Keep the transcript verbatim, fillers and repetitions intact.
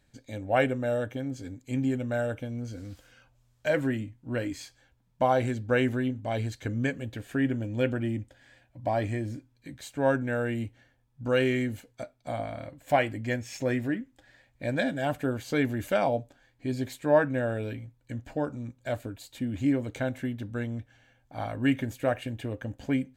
and white Americans and Indian Americans and every race by his bravery, by his commitment to freedom and liberty, by his extraordinary, brave uh, fight against slavery. And then after slavery fell, his extraordinarily important efforts to heal the country, to bring uh, Reconstruction to a complete